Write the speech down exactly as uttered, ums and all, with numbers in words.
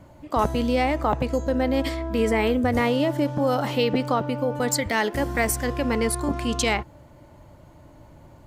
Copy लिया है, copy के ऊपर मैंने डिज़ाइन बनाई है, फिर हेवी कॉपी को ऊपर से डालकर प्रेस करके मैंने इसको खींचा है।